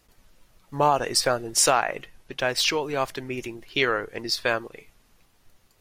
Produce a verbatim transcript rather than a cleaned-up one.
Marta is found inside, but dies shortly after meeting the hero and his family.